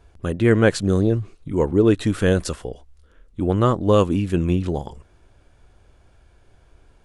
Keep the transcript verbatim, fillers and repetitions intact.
My dear Maximilian, you are really too fanciful. You will not love even me long.